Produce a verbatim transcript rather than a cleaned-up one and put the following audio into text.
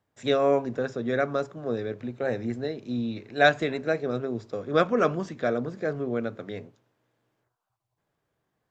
y todo eso. Yo era más como de ver películas de Disney y La Sirenita es la que más me gustó. Y más por la música, la música es muy buena también.